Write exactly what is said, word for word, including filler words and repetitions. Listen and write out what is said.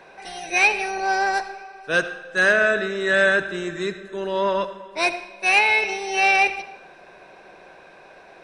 فالتاليات ذكرا.